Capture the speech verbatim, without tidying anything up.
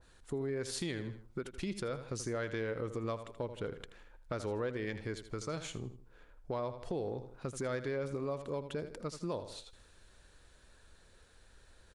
For we assume that Peter has the idea of the loved object as already in his possession, while Paul has the idea of the loved object as lost.